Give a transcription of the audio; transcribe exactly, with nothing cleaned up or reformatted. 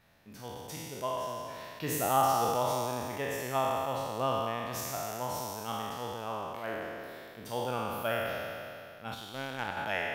until it sees the ball, gets the opposite ball, and if it gets too high, it falls low, man, just cut the ball. And I'm being told it all right, been told it on the face, and I should learn how to fade.